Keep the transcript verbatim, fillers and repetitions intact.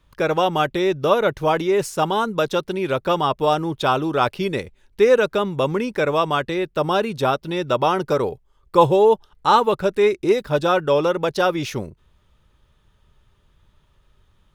કરવા માટે દર અઠવાડિયે સમાન બચતની રકમ આપવાનું ચાલુ રાખીને તે રકમ બમણી કરવા માટે તમારી જાતને દબાણ કરો, કહો, આ વખતે એક હજાર ડોલર બચાવીશું.